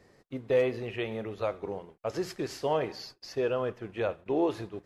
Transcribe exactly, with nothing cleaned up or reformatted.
e dez engenheiros agrônomos. As inscrições serão entre o dia doze do